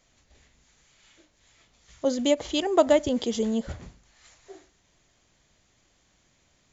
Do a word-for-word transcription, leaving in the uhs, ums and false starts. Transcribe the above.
узбек фильм богатенький жених